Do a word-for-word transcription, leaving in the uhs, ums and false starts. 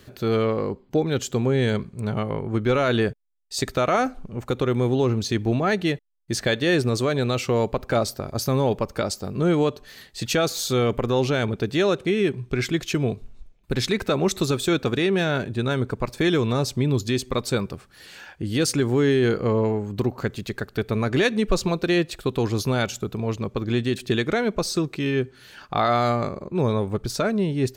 помнят, что мы выбирали сектора, в которые мы вложим все бумаги, исходя из названия нашего подкаста, основного подкаста. Ну и вот сейчас продолжаем это делать и пришли к чему? Пришли к тому, что за все это время динамика портфеля у нас минус десять процентов. Если вы э, вдруг хотите как-то это нагляднее посмотреть, кто-то уже знает, что это можно подглядеть в Телеграме по ссылке, а, ну, она в описании есть.